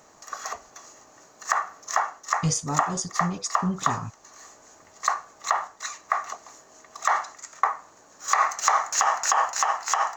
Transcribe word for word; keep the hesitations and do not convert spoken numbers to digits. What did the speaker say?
Es war also zunächst unklar.